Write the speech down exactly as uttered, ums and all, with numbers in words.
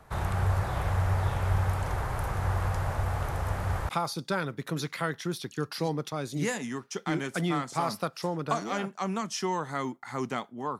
Pass it down. It becomes a characteristic. You're traumatising. Yeah, you're, tra- and, it's and you pass on. that trauma down. I, yeah. I'm, I'm not sure how, how that works.